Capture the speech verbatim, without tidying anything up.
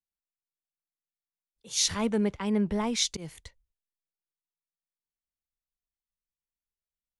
Ich schreibe mit einem Bleistift.